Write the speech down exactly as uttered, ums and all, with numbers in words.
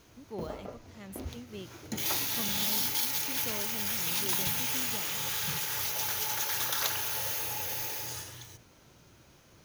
của Epoch Times tiếng Việt. Hôm nay, chúng tôi hân hạnh gửi đến quý khán giả